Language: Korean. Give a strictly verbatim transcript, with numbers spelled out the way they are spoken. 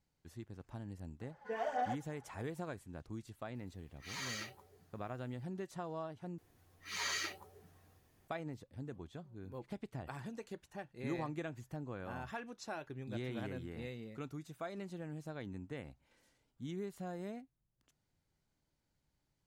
수입해서 파는 회사인데 이 회사의 자회사가 있습니다. 도이치 파이낸셜이라고. 네. 그러니까 말하자면 현대차와 현 파이낸셜 현대 뭐죠? 그 뭐, 캐피탈. 아 현대 캐피탈. 예. 이 관계랑 비슷한 거예요. 아, 할부차 금융 같은 예, 거 하는. 예, 예. 예, 예. 그런 도이치 파이낸셜이라는 회사가 있는데 이 회사의